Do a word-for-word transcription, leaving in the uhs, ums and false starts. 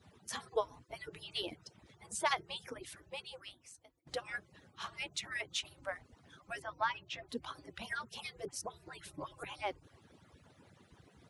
humble and obedient, and sat meekly for many weeks in the dark, high turret chamber, where the light dripped upon the pale canvas only from overhead.